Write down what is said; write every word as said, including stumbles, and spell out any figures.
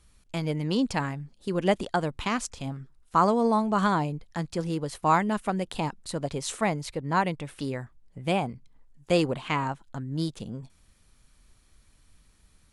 And in the meantime, he would let the other past him follow along behind until he was far enough from the camp so that his friends could not interfere. Then they would have a meeting.